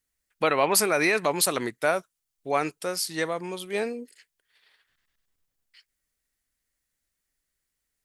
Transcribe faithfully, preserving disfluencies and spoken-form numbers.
Bueno, vamos en la diez, vamos a la mitad. ¿Cuántas llevamos bien?